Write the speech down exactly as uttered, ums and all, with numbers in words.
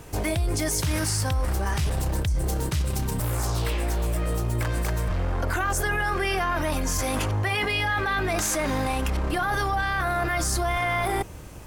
Things just feel so right. Across the room we are in sync. Baby, you're my missing link. You're the one I swear.